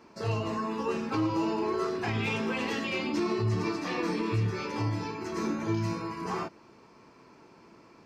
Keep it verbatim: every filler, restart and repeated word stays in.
Sorrow and more pain when he goes to carry me home.